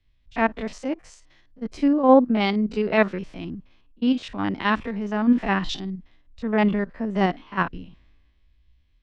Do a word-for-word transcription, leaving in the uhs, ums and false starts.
Chapter six. The two old men do everything, each one after his own fashion, to render Cosette happy.